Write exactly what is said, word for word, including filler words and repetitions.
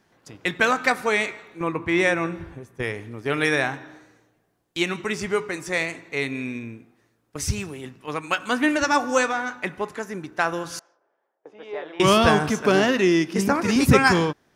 Sí. El pedo acá fue, nos lo pidieron, este, nos dieron la idea, y en un principio pensé en, pues sí, güey, o sea, más bien me daba hueva el podcast de invitados especialistas. ¡Wow, qué padre! ¡Qué intrínseco!